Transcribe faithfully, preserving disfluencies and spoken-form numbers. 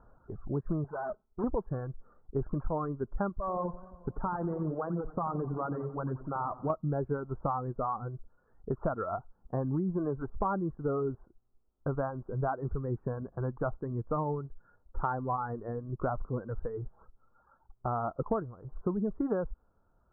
if, which means that Ableton is controlling the tempo, the timing, when the song is running, when it's not, what measure the song is on, et cetera. And Reason is responding to those events and that information and adjusting its own timeline and graphical interface uh, accordingly. So we can see this